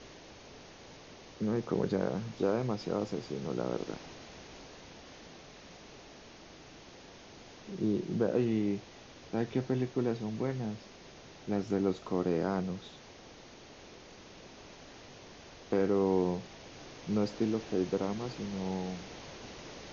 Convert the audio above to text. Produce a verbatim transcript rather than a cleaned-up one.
No, y como ya, ya demasiado asesino, la verdad. Y, ve- y ¿sabe qué películas son buenas? Las de los coreanos, pero no estilo K-drama, sino